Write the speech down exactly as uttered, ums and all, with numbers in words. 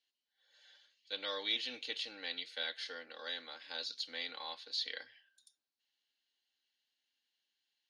The Norwegian kitchen manufacturer Norema has its main office here.